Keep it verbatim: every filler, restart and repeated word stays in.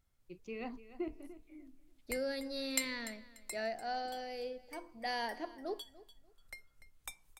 Kịp chưa? Chưa nha. Trời ơi, thấp đà, thấp nút.